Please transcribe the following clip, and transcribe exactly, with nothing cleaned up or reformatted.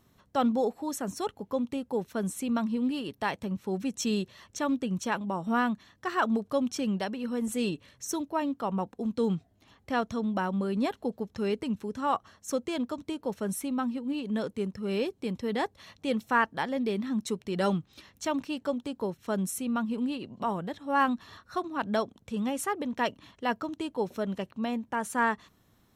Toàn bộ khu sản xuất của Công ty Cổ phần Xi măng Hữu Nghị tại thành phố Việt Trì trong tình trạng bỏ hoang, các hạng mục công trình đã bị hoen rỉ, xung quanh cỏ mọc um tùm. Theo thông báo mới nhất của Cục Thuế tỉnh Phú Thọ, số tiền Công ty Cổ phần Xi măng Hữu Nghị nợ tiền thuế, tiền thuê đất, tiền phạt đã lên đến hàng chục tỷ đồng. Trong khi Công ty Cổ phần Xi măng Hữu Nghị bỏ đất hoang, không hoạt động thì ngay sát bên cạnh là Công ty Cổ phần Gạch men Ta Sa.